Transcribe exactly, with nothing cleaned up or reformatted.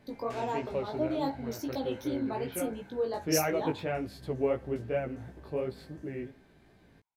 tuko gara komadoriak musikarekin baretzen dituela piztea. I got the chance to work with them closely.